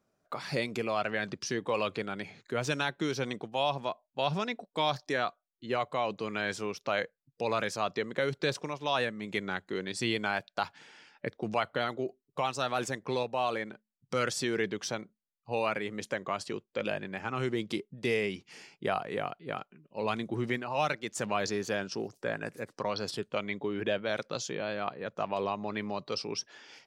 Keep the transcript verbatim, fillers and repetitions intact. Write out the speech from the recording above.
henkilöarviointipsykologina, niin kyllä se näkyy se niin kuin vahva, vahva niin kuin kahtia jakautuneisuus tai polarisaatio, mikä yhteiskunnassa laajemminkin näkyy, niin siinä, että, että kun vaikka jonkun kansainvälisen globaalin pörssiyrityksen H R-ihmisten kanssa juttelee, niin nehän on hyvinkin day, ja, ja, ja ollaan niin kuin hyvin harkitsevaisia sen suhteen, että, että prosessit on niin kuin yhdenvertaisia, ja, ja tavallaan monimuotoisuus